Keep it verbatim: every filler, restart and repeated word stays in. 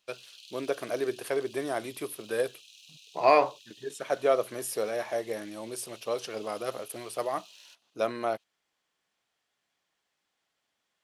بوندا كان قالب الد- خارب الدنيا على اليوتيوب في بداياته. اه. كان لسه حد يعرف ميسي ولا اي حاجه يعني، هو ميسي ما اتشهرش غير بعدها في ألفين وسبعة لما